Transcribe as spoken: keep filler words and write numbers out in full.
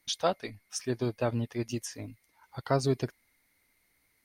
Штаты, следуя давней традиции, оказывают